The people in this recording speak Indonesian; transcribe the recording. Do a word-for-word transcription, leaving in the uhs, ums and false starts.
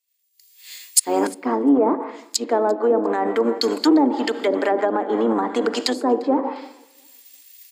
Sayang sekali ya, jika lagu yang mengandung tuntunan hidup dan beragama ini mati begitu saja.